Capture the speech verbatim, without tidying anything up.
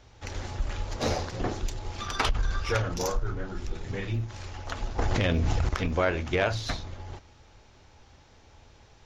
Chairman Barker, members of the committee, and invited guests.